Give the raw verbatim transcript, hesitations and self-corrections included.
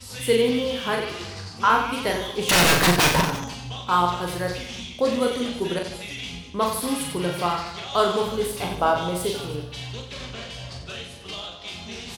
सेलेम ने हर आग की तरफ इशारा करता था। आप हजरत कुदवतुल कुबरा मखसूस खुलफा और मुखलिस अहबाब में से थे।